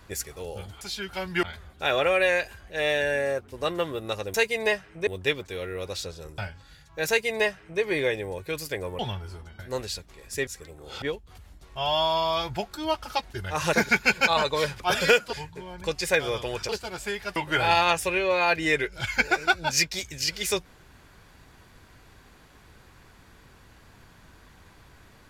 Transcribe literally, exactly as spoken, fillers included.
ですけど、うん、週間病、はい、我々、えー、っと弾丸部の中で最近ねデブと言われる私たちなんで、はい、最近ねデブ以外にも共通点が生まれる。そうなんですよね。何でしたっけ、生ですけども病。あー、僕はかかってない。ああ、ごめん。ありえと僕はね、こっちサイドだと思っちゃった。そしたら生活ぐらい。ああ、それはありえる。時期、時期そ。